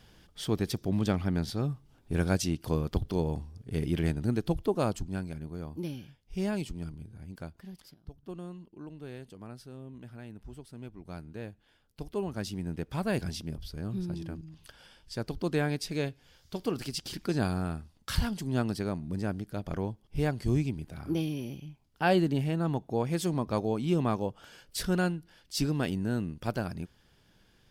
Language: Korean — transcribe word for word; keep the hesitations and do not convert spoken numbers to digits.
수호대책본부장을 하면서 여러 가지 그 독도의 일을 했는데 근데 독도가 중요한 게 아니고요. 네. 해양이 중요합니다. 그러니까 그렇죠. 독도는 울릉도에 조그마한 섬에 하나 있는 부속 섬에 불과한데 독도는 관심이 있는데 바다에 관심이 없어요. 사실은. 음. 자, 독도대항해 책에 독도를 어떻게 지킬 거냐. 가장 중요한 건 제가 뭔지 압니까? 바로 해양 교육입니다. 네. 아이들이 해나 먹고 해수욕만 가고 위험하고 천한 지금만 있는 바다가 아니고